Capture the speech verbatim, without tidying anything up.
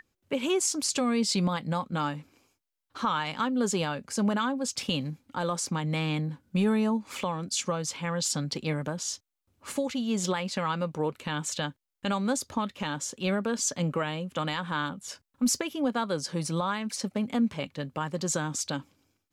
But here's some stories you might not know. Hi, I'm Lizzie Oakes, and when I was ten, I lost my nan, Muriel Florence Rose Harrison, to Erebus. Forty years later, I'm a broadcaster, and on this podcast, Erebus Engraved on Our Hearts, I'm speaking with others whose lives have been impacted by the disaster.